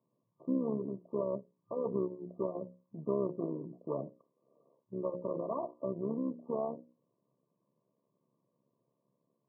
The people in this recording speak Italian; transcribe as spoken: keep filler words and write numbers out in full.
chiunque, ovunque, dovunque. Lo troverò ovunque.